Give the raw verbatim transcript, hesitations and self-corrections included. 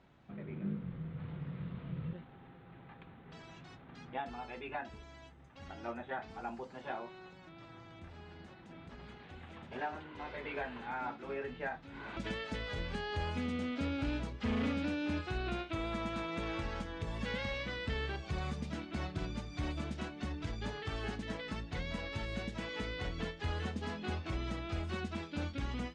Mga kaibigan. Yan mga kaibigan. Tanggaw na siya. Malambot na siya. Oh. Kailangan mga kaibigan, uh, blowy rin siya.